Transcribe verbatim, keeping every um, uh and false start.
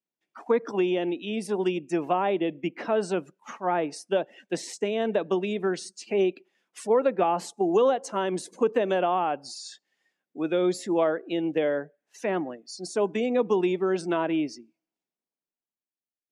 quickly and easily divided because of Christ. The, the stand that believers take for the gospel will at times put them at odds with those who are in their families. And so being a believer is not easy.